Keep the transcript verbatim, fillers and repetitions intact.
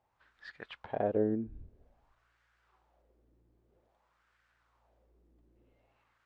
sketch pattern.